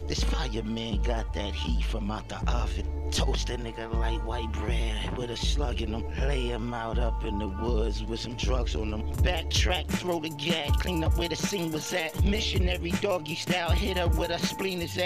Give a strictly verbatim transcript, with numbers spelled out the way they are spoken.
This fireman got that heat from out the oven. Toast a nigga like white bread with a slug in them. Lay him out up in the woods with some drugs on them. Backtrack, throw the gag, clean up where the scene was at. Missionary doggy style, hit her with a spleen is at.